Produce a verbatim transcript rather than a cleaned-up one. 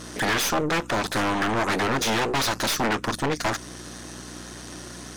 Pearson porta una nuova ideologia basata sulle opportunità